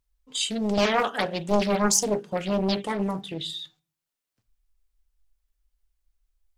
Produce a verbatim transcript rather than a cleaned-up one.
China avait déjà lancé le projet Metal Mantus.